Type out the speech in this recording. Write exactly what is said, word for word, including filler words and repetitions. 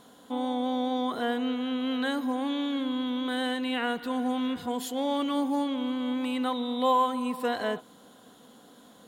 أنهم مانعتهم حصونهم من الله فأتوا